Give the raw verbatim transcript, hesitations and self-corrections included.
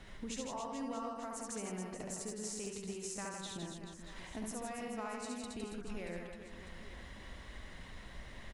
We shall all be well cross-examined as to the state of the establishment, and so I advise you to be prepared.